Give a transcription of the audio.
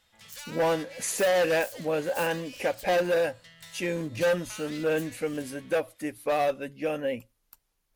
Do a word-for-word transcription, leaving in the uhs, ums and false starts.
One "Sarah" was an a cappella tune Johnson learned from his adoptive father, Johnny.